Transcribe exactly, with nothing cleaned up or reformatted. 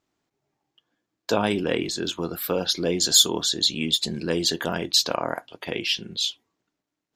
Dye lasers were the first laser sources used in laser guide star applications.